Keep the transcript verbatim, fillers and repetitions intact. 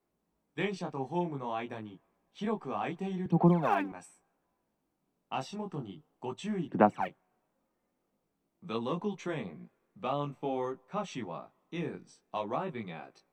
電車とホームの間に広く空いているところがあります。足元にご注意ください。The local train bound for Kashiwa is arriving at